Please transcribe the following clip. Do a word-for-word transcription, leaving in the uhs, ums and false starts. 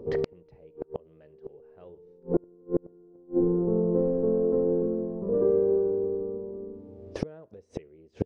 can take on mental health. Throughout this series,